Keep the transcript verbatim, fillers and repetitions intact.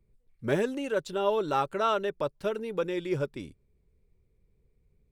મહેલની રચનાઓ લાકડા અને પથ્થરની બનેલી હતી.